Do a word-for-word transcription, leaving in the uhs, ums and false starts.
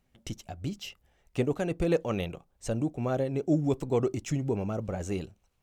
tich abich, kendo kane Pele onindo, sanduku mare ne owuoth godo e chuny boma mar Brazil.